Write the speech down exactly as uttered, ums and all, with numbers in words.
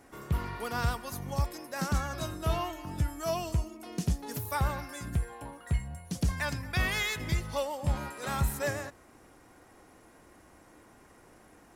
When I was walking down a lonely road, you found me and made me whole. And I said,